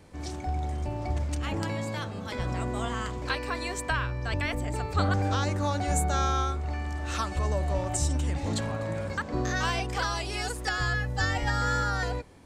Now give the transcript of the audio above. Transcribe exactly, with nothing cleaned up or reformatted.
Icon U Star 唔去就走寶啦 ！Icon U Star 大家一齊 support 啦 ！Icon U Star 行過路過千祈唔好錯。Icon U Star 快樂！